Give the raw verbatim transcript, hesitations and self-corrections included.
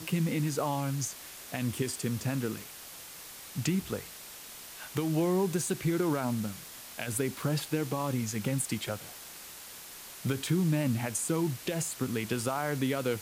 him in his arms and kissed him tenderly, deeply. The world disappeared around them as they pressed their bodies against each other. The two men had so desperately desired the other